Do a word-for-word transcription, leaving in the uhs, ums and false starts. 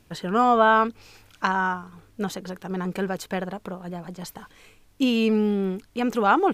relació nova, uh, no sé exactament en què el vaig perdre, però allà vaig estar. I, i em trobava molt